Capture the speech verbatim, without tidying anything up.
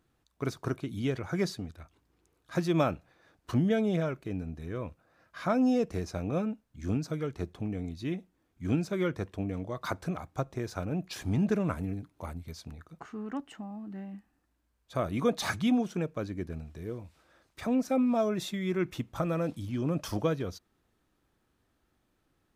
그래서 그렇게 이해를 하겠습니다. 하지만 분명히 해야 할 게 있는데요. 항의의 대상은 윤석열 대통령이지 윤석열 대통령과 같은 아파트에 사는 주민들은 아닐 거 아니겠습니까? 그렇죠. 네. 자, 이건 자기 모순에 빠지게 되는데요. 평산마을 시위를 비판하는 이유는 두 가지였어요.